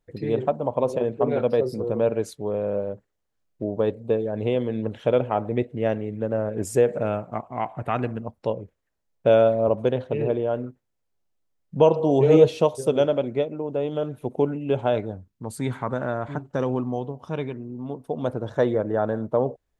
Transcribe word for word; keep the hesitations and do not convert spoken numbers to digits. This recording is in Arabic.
أكيد. لحد ما خلاص يعني الحمد ربنا لله بقيت يحفظها. متمرس و... وبقيت ده- يعني هي من من خلالها علمتني يعني ان انا ازاي ابقى أ- أ- اتعلم من اخطائي. فربنا يخليها لي أكيد. يعني. برضه يا هي رب يا الشخص اللي رب. انا بلجأ له دايما في كل حاجه، نصيحه بقى مم. حتى لو الموضوع خارج الم... فوق ما تتخيل. يعني انت